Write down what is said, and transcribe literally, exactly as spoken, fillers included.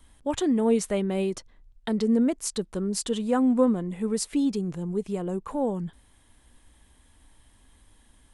What a noise they made, and in the midst of them stood a young woman who was feeding them with yellow corn.